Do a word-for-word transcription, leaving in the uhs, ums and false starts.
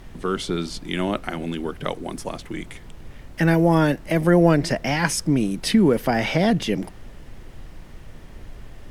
versus, you know what, I only worked out once last week. And I want everyone to ask me, too, if I had gym